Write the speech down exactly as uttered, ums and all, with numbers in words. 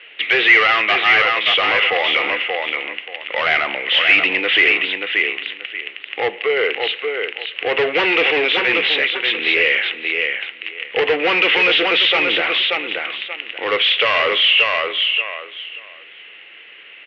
Busy around the hive of summer forenoon, or animals feeding in the fields, or birds, or the wonderfulness of insects in the air, or the wonderfulness of the sundown, or of stars,